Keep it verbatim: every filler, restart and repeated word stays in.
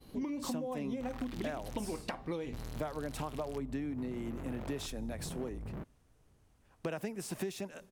something else that we're going to talk about what we do need in addition next week. But I think the sufficient